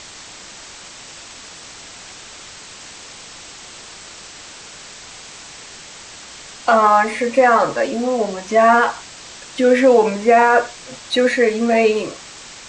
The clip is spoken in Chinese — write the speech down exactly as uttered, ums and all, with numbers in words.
呃，是这样的，因为我们家，就是我们家，就是因为